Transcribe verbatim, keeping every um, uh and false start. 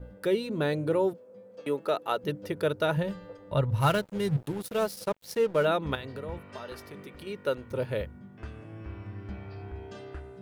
कई मैंग्रोव प्रजातियों का आतिथ्य करता है और भारत में दूसरा सबसे बड़ा मैंग्रोव पारिस्थितिकी तंत्र है।